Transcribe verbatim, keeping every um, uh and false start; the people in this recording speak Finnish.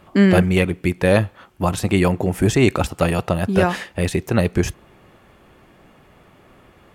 mm. tai mielipiteen, varsinkin jonkun fysiikasta tai jotain, että ei sitten ei pysty